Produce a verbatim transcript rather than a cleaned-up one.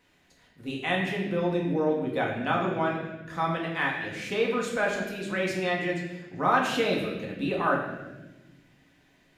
The engine building world, we've got another one coming at you. Shaver Specialties Racing Engines. Rod Shaver, going to be our